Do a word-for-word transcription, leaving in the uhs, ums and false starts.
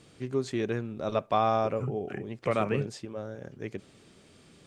que consideren a la par o incluso por encima de, de que